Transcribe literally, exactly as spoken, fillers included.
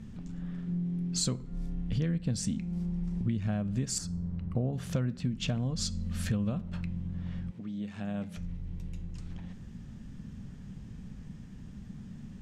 So here you can see we have this, all thirty-two channels filled up. We have